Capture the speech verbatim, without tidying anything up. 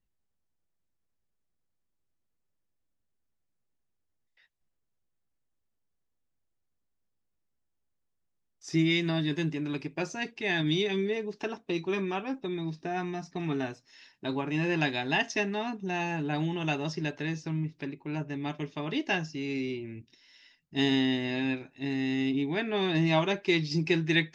Sí, no, yo te entiendo. Lo que pasa es que a mí, a mí me gustan las películas Marvel, pero me gustaban más como las, las Guardianes de la Galaxia, ¿no? La, la uno, la dos y la tres son mis películas de Marvel favoritas. Y, eh, eh, y bueno, eh, ahora que, que el director